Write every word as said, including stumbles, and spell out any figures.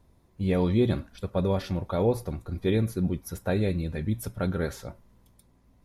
Я уверен, что под вашим руководством Конференция будет в состоянии добиться прогресса.